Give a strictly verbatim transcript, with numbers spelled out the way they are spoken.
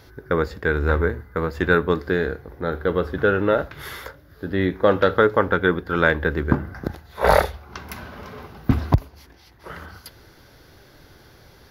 ক্যাপাসিটারে যাবে। ক্যাপাসিটার বলতে আপনার ক্যাপাসিটারে না, যদি কন্টাক্ট হয় কন্টাক্টের ভিতরে লাইনটা দিবেন।